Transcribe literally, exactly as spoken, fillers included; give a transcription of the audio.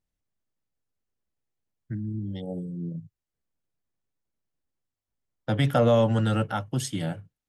Hmm, iya, iya, iya. Tapi kalau menurut aku sih ya,